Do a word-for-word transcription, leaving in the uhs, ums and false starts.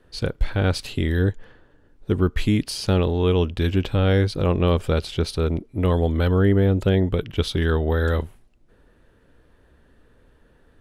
set past here. The repeats sound a little digitized. I don't know if that's just a normal memory man thing, but just so you're aware of